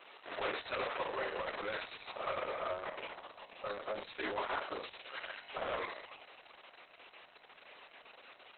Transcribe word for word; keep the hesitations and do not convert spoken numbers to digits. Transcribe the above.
voice telephone ring like this uh, and, and see what happens. Um,